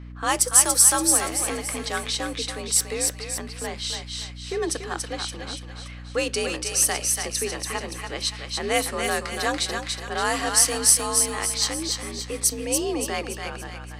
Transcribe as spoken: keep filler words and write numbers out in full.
hides itself somewhere in the conjunction between spirit and flesh. Humans are part flesh, you know. We demons are safe, since we don't have any flesh, and therefore no conjunction, but I have seen soul in action, and it's mean, baby brother.